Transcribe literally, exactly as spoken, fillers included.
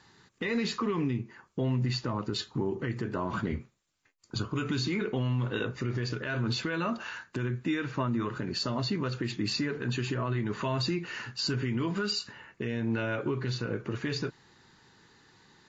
En hy skroom nie om die status quo uit te daag nie. Het is 'n groot plesier om uh, professor Erwin Swela, direkteur van die organisasie wat spesialiseer in sosiale innovasie, Civinovus, en uh, ook is 'n uh, professor